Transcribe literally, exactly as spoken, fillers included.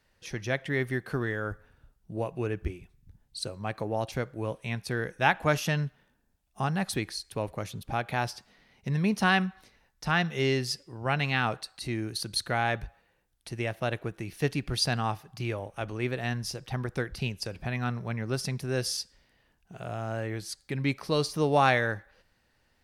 trajectory of your career, what would it be? So Michael Waltrip will answer that question on next week's twelve Questions podcast. In the meantime, time is running out to subscribe to The Athletic with the fifty percent off deal. I believe it ends September thirteenth. So depending on when you're listening to this, uh, it's going to be close to the wire.